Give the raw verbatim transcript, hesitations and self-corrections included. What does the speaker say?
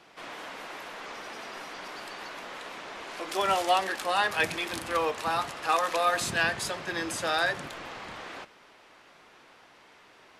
If I'm going on a longer climb, I can even throw a power bar, snack, something inside.